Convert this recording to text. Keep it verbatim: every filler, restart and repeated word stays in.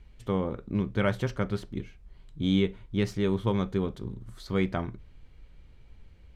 что, ну, ты растешь, когда ты спишь. И если, условно, ты вот в свои там